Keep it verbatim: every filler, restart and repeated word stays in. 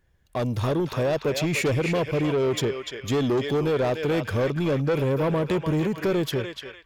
અંધારું થયા પછી શહેરમાં ફરી રહ્યો છે, જે લોકોને રાત્રે ઘરની અંદર રહેવા માટે પ્રેરિત કરે છે.